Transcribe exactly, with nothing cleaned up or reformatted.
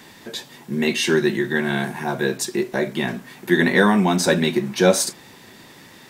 Make sure that you're going to have it, it, again, if you're going to err on one side, make it just